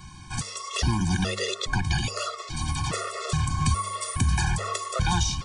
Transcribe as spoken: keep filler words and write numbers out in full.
छोड़ वरना इधर ही काट डालेगा। प्रकाश